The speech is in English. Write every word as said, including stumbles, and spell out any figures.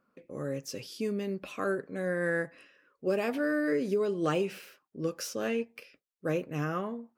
or it's a human partner, whatever your life looks like right now,